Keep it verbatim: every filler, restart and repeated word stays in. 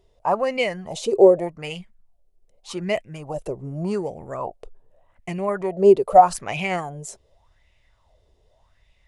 I went in as she ordered me. She met me with a mule rope and ordered me to cross my hands.